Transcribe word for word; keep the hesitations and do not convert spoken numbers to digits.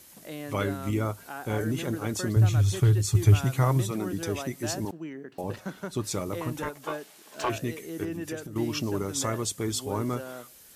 weil wir äh, nicht ein einzelmenschliches Verhältnis zur Technik haben, sondern die Technik ist immer Ort sozialer Kontakt. Technik, äh, die technologischen oder Cyberspace-Räume